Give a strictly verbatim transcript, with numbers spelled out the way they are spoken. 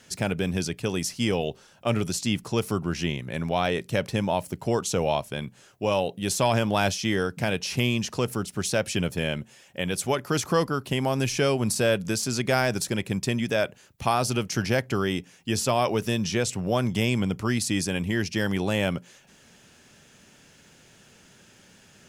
It's kind of been his Achilles heel under the Steve Clifford regime and why it kept him off the court so often. Well, you saw him last year kind of change Clifford's perception of him, and it's what Chris Croker came on the show and said, this is a guy that's going to continue that positive trajectory. You saw it within just one game in the preseason, and here's Jeremy Lamb.